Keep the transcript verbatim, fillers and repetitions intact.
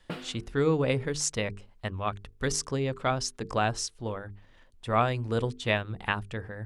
She threw away her stick and walked briskly across the glass floor, drawing Little Gem after her.